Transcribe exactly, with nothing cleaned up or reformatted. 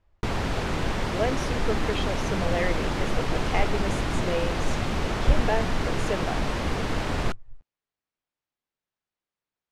One superficial similarity is the protagonists' names, Kimba and Simba.